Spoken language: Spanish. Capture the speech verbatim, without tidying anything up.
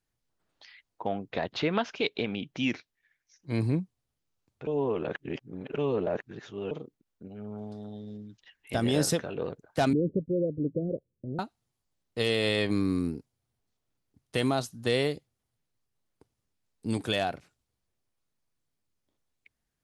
Con caché más que emitir. Ujú. Dólares, dólares, sudor, mm, También generar se, calor. también se puede aplicar a em, temas de nuclear.